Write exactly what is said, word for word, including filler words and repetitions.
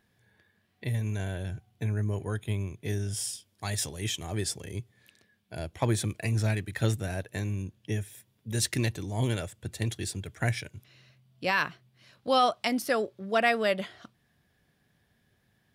in uh, in remote working is isolation, obviously. Uh, probably some anxiety because of that, and if disconnected long enough, potentially some depression. Yeah. Well, and so what I would